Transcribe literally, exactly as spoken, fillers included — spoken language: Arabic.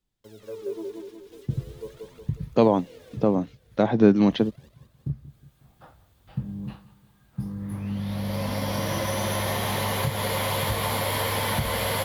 طبعا طبعا، ده احد الماتشات.